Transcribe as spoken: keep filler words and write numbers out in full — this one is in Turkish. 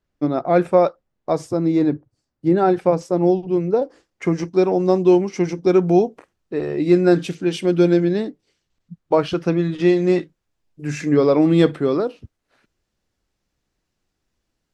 Sonra alfa aslanı yenip yeni alfa aslan olduğunda çocukları ondan doğmuş çocukları boğup e, yeniden çiftleşme dönemini başlatabileceğini düşünüyorlar. Onu yapıyorlar.